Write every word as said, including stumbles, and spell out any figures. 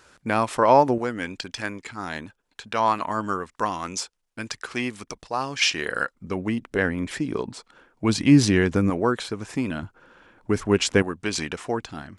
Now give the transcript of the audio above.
Now for all the women to tend kine, to don armor of bronze, and to cleave with the plowshare the wheat-bearing fields, was easier than the works of Athena, with which they were busied aforetime.